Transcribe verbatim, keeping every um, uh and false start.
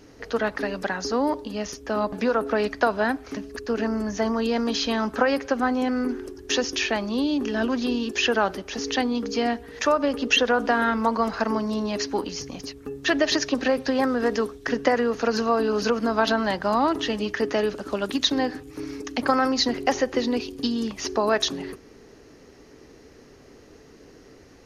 Architektura krajobrazu. Jest to biuro projektowe, w którym zajmujemy się projektowaniem przestrzeni dla ludzi i przyrody. Przestrzeni, gdzie człowiek i przyroda mogą harmonijnie współistnieć. Przede wszystkim projektujemy według kryteriów rozwoju zrównoważonego, czyli kryteriów ekologicznych, ekonomicznych, estetycznych i społecznych.